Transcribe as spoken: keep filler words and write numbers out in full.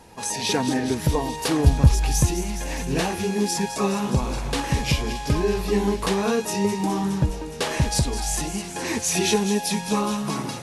Si jamais le vent tourne, parce que si la vie nous sépare, je deviens quoi, dis-moi? Sauf si, si jamais tu pars.